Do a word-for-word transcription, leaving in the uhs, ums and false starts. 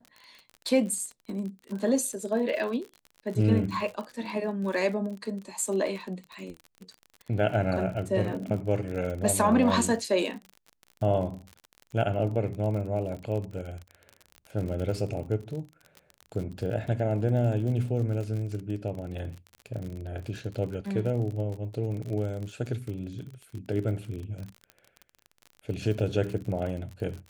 kids يعني انت لسه صغير قوي، فدي كانت امم حاجة اكتر حاجة مرعبة ممكن تحصل لأي حد في حياته. لا انا كنت اكبر اكبر نوع بس من عمري ما انواع ال... حصلت فيا. اه لا انا اكبر نوع من انواع العقاب آه، في المدرسه اتعاقبته. كنت احنا كان عندنا يونيفورم لازم ننزل بيه طبعا، يعني كان تي شيرت ابيض مم. كده وبنطلون، ومش فاكر في, الج... في تقريبا في ال... في الشتاء جاكيت معينه وكده.